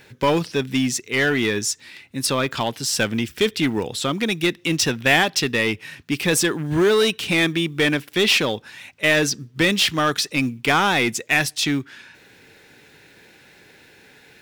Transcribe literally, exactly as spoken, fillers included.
both of these areas, and so I call it the seventy fifty rule. So I'm going to get into that today because it really can be beneficial as benchmarks and guides as to